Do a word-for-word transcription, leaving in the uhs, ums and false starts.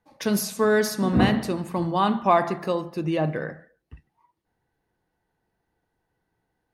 transfers momentum from one particle to the other.